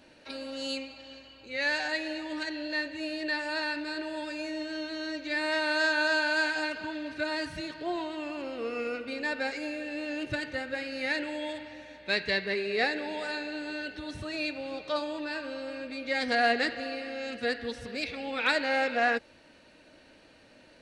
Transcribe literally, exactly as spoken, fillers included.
يا أيها الذين آمنوا إن جاءكم فاسق بنبأ فتبينوا فتبينوا أن تصيبوا قوما بجهالة فتصبحوا على ما